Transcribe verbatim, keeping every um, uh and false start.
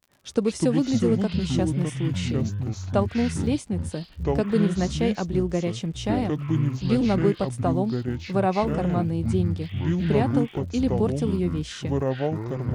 чтобы все выглядело как несчастный случай. Толкнул с лестницы, как бы невзначай облил горячим чаем, бил ногой под столом, воровал карманные деньги, прятал или портил ее вещи.